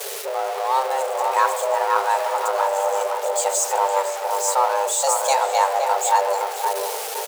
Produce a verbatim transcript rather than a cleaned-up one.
Symulujemy drgawki nerwowe, otumanienie, bicie w skroniach. Słowy wszystkie objawy poprzednie.